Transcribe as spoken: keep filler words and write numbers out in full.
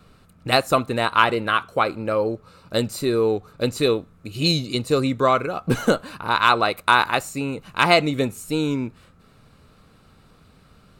That's something that I did not quite know until until he until he brought it up. I, I like I, I seen I hadn't even seen